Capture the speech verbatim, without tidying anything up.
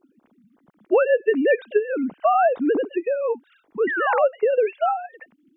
What had been next to him five minutes ago was now on the other side.